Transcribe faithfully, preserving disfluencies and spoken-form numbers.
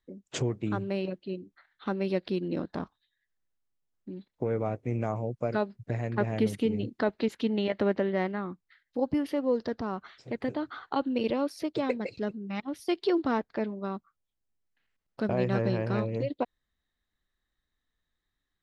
छोटी। हमें यकीन हमें यकीन नहीं होता। हम्म, कोई बात नहीं, ना हो पर कब बहन कब बहन किसकी होती है। नी- कब किसकी नीयत बदल जाए ना। वो भी उसे बोलता था, कहता था अब मेरा उससे क्या मतलब, मैं उससे क्यों बात करूंगा। हाय कमीना हाय कहीं हाय का हाय। फिर